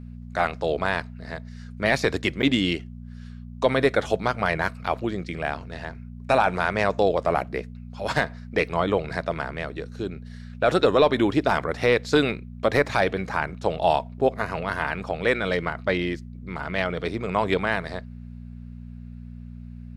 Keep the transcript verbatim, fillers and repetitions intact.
กำลังโตมากนะฮะแม้เศรษฐกิจไม่ดีก็ไม่ได้กระทบมากมายนักเอาพูดจริงๆแล้วนะฮะตลาดหมาแมวโตกว่าตลาดเด็กเพราะว่าเด็กน้อยลงนะฮะแต่หมาแมวเยอะขึ้นแล้วถ้าเกิดว่าเราไปดูที่ต่างประเทศซึ่งประเทศไทยเป็นฐานส่งออกพวกอาหารอาหารของเล่นอะไรมาไปหมาแมวเนี่ยไปที่เมืองนอกเยอะมากนะฮะ